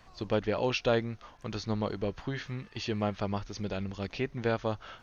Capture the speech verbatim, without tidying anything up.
Sobald wir aussteigen und das nochmal überprüfen, ich in meinem Fall mache das mit einem Raketenwerfer,